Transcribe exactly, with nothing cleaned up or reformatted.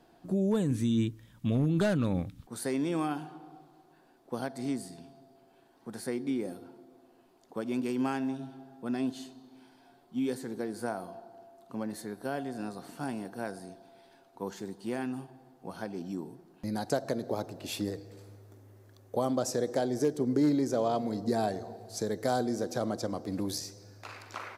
kuenzi muungano. Kusainiwa kwa hati hizi kutasaidia kuwajengea imani wananchi juu ya serikali zao kwamba ni serikali zinazofanya kazi kwa ushirikiano wa hali ya juu. Ninataka nikuhakikishie kwamba serikali zetu mbili za awamu ijayo, serikali za Chama cha Mapinduzi,